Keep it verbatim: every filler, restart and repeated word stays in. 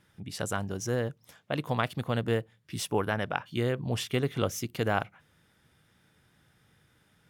بیش از اندازه، ولی کمک میکنه به پیش بردن بحث. یه مشکل کلاسیک که در